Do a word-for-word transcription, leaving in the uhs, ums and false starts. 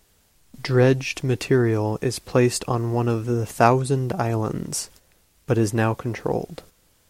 Dredged material is placed on one of the Thousand Islands, but is now controlled.